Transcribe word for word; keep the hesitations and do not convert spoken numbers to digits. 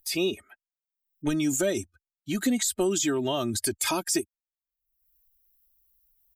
team. When you vape, you can expose your lungs to toxic